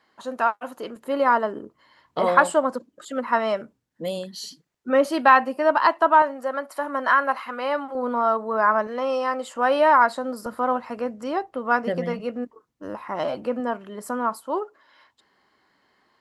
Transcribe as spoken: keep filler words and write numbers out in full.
عشان تعرفي تقفلي على ال آه. الحشوة ما تخرجش من الحمام. ماشي. ماشي، بعد كده بقى طبعًا زي ما أنتِ فاهمة نقعنا الحمام ون وعملناه يعني شوية عشان الزفارة والحاجات ديّة، وبعد كده تمام. جبنا الح جبنا لسان العصفور